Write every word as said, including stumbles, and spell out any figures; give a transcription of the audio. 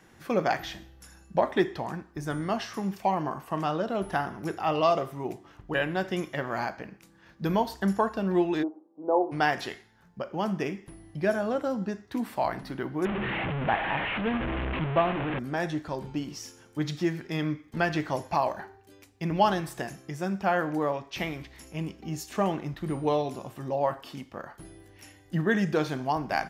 Full of action. Barclay Thorne is a mushroom farmer from a little town with a lot of rules where nothing ever happened. The most important rule is no magic. But one day, he got a little bit too far into the woods, and by accident, he bumped with a magical beast, which gave him magical power. In one instant, his entire world changed and he's thrown into the world of Lore Keeper. He really doesn't want that,